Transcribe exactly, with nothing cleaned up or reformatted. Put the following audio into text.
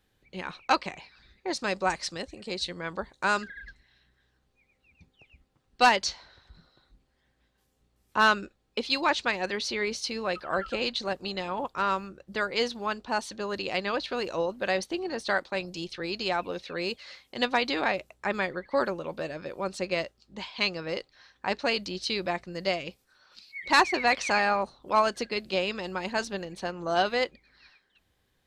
Yeah, okay. Here's my blacksmith, in case you remember. Um, but, um, if you watch my other series too, like Arcade, let me know. Um, there is one possibility. I know it's really old, but I was thinking to start playing D three, Diablo three. And if I do, I, I might record a little bit of it once I get the hang of it. I played D two back in the day. Path of Exile, while it's a good game and my husband and son love it,